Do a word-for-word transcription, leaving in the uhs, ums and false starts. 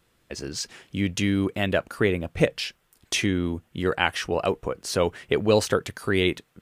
is you do end up creating a pitch to your actual output. So it will start to create